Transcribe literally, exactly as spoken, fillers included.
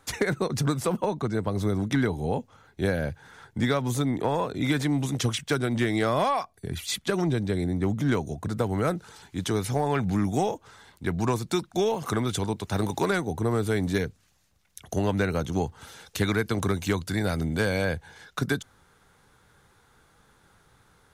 테너 저런 써먹었거든요. 방송에서 웃기려고. 예. 네가 무슨 어 이게 지금 무슨 적십자 전쟁이야? 예, 십자군 전쟁이 이제 웃기려고 그러다 보면 이쪽에서 상황을 물고 이제 물어서 뜯고 그러면서 저도 또 다른 거 꺼내고 그러면서 이제 공감대를 가지고 개그를 했던 그런 기억들이 나는데 그때